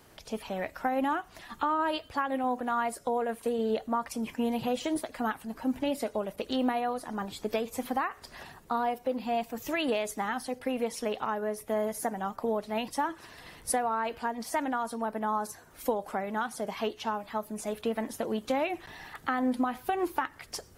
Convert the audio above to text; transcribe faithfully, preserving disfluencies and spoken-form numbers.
here at Krona. I plan and organise all of the marketing communications that come out from the company, so all of the emails, I manage the data for that. I've been here for three years now, so previously I was the seminar coordinator. So I planned seminars and webinars for Krona, so the H R and health and safety events that we do. And my fun fact